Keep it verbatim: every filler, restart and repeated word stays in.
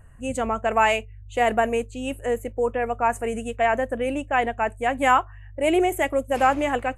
ये जमा करवाए। शहर भर में चीफ सपोर्टर वकास फरीदी की क़यादत रैली का इनेकाद किया गया। रैली में सैकड़ों की तादाद में हल्का